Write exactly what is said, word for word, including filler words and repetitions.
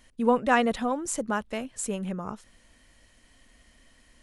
You won't dine at home? Said Matvei, seeing him off.